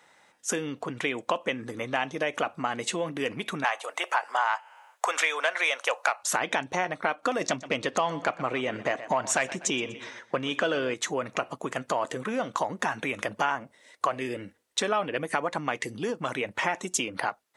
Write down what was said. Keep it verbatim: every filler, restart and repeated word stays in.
ซึ่งคุณริวก็เป็นหนึ่งในนั้นที่ได้กลับมาในช่วงเดือนมิถุนายนที่ผ่านมาคุณริวนั้นเรียนเกี่ยวกับสายการแพทย์นะครับก็เลยจำเป็นจะต้องกลับมาเรียนแบบออนไซต์ที่จีนวันนี้ก็เลยชวนกลับมาคุยกันต่อถึงเรื่องของการเรียนกันบ้างก่อนอื่นช่วยเล่าหน่อยได้ไหมครับว่าทำไมถึงเลือกมาเรียนแพทย์ที่จีนครับ